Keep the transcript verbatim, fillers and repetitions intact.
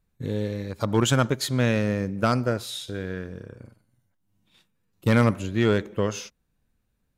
Ε, θα μπορούσε να παίξει με Ντάντας ε, και έναν από τους δύο εκτός.